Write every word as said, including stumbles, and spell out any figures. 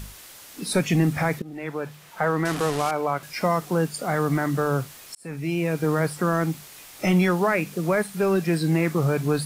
such an impact in the neighborhood. I remember Lilac Chocolates. I remember Sevilla, the restaurant. And you're right, the West Village as a neighborhood was